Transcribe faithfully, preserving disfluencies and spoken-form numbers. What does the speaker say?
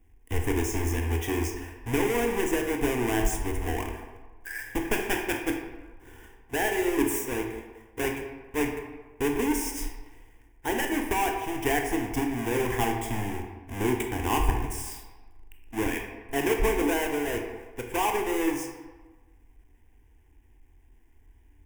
and for the season, which is, no one has ever done less with more. That is, like, like, like, at least, I never thought Hugh Jackson didn't know how to make an offense. Right. At no point was that ever, like, the problem is,